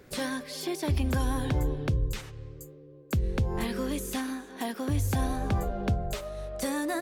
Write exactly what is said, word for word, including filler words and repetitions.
첫 시작인 걸 알고 있어 알고 있어